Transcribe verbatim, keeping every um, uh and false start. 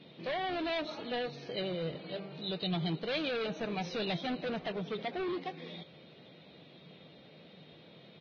Todos los, los eh, lo que nos entregue de información la gente en esta consulta pública